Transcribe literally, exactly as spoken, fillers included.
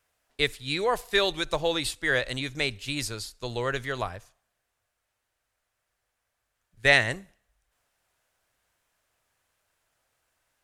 If you are filled with the Holy Spirit and you've made Jesus the Lord of your life, then